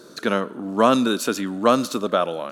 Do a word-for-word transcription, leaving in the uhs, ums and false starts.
He's going to run, to, it says he runs to the battle line.